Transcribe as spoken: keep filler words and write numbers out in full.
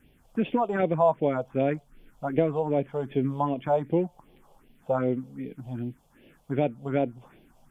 just slightly over halfway, I'd say. That goes all the way through to March, April. So you know, we've had we've had